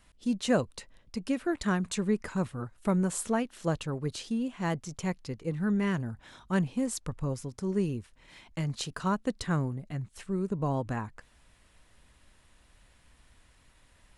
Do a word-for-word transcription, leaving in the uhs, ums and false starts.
He joked to give her time to recover from the slight flutter which he had detected in her manner on his proposal to leave, and she caught the tone and threw the ball back.